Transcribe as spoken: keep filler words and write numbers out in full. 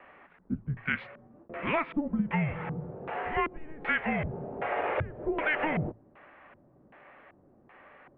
Rassemblez-vous. Mobilisez-vous. Défendez-vous.